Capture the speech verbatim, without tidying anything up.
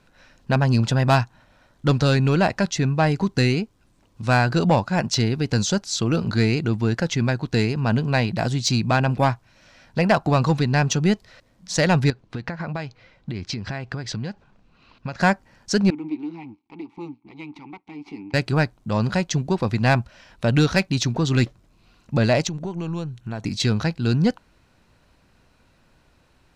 năm hai nghìn không trăm hai mươi ba, đồng thời nối lại các chuyến bay quốc tế và gỡ bỏ các hạn chế về tần suất, số lượng ghế đối với các chuyến bay quốc tế mà nước này đã duy trì ba năm qua. Lãnh đạo Cục Hàng không Việt Nam cho biết sẽ làm việc với các hãng bay để triển khai kế hoạch sớm nhất. Mặt khác, rất nhiều đơn vị lữ hành, các địa phương đã nhanh chóng bắt tay triển khai kế hoạch đón khách Trung Quốc vào Việt Nam và đưa khách đi Trung Quốc du lịch. Bởi lẽ Trung Quốc luôn luôn là thị trường khách lớn nhất